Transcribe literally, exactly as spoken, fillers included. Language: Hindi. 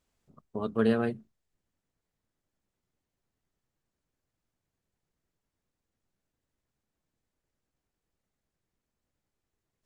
बहुत बढ़िया भाई।